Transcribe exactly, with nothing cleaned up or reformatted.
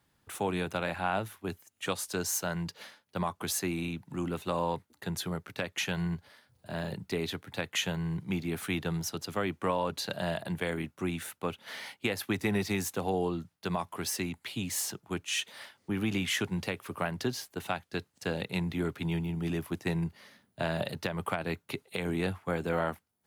portfolio that I have with justice and democracy, rule of law, consumer protection, uh, data protection, media freedom. So it's a very broad uh, and varied brief. But yes, within it is the whole democracy piece, which we really shouldn't take for granted. The fact that uh, in the European Union we live within uh, a democratic area where there are